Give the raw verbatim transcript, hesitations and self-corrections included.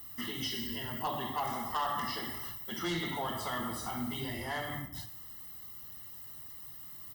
completion in a public-private partnership between the Court Service and B A M.